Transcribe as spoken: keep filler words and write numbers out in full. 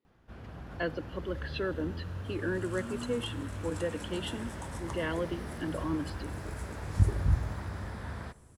As a public servant, he earned a reputation for dedication, frugality, and honesty.